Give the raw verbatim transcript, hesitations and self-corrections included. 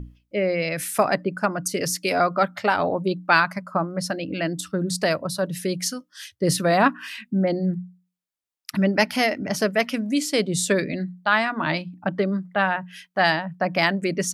øh, for at det kommer til at ske. Jeg er jo godt klar over, at vi ikke bare kan komme med sådan en eller anden tryllestav, og så er det fikset, desværre. Men, men hvad, kan, altså, hvad kan vi sætte i søen, dig og mig, og dem, der, der, der gerne vil det